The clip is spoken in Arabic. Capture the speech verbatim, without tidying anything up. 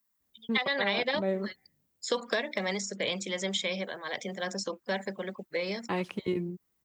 حاجة العادة تمام. سكر كمان، السكر انت لازم شاي هيبقى معلقتين ثلاثة سكر في كل كوباية. اكيد.